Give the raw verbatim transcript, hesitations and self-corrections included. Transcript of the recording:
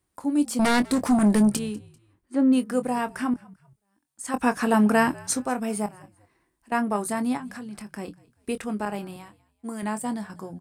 खमिथिना दुखु मोनदोंदि जोंनि गोब्राब खामानि साफा खालामग्रा सुपारभाइजारआ रां बावजानि आंखालनि थाखाय बेथन बारायनाया मोना जानो हागौ।